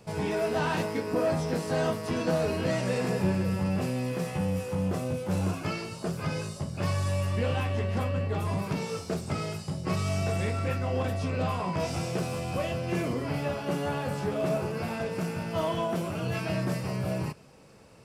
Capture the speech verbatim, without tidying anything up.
Feel like you pushed yourself to the limit. Feel like you're come and gone. Ain't been nowhere too long. When you realize your life on limit.